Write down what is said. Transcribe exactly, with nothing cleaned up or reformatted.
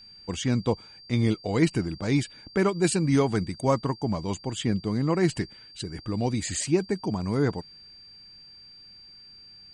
por ciento en el oeste del país, pero descendió veinticuatro coma dos por ciento en el noreste. Se desplomó diecisiete coma nueve por ciento.